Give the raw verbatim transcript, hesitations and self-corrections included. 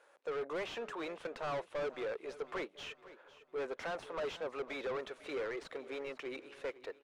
The regression to infantile phobia is the breach, where the transformation of libido into fear is conveniently effected.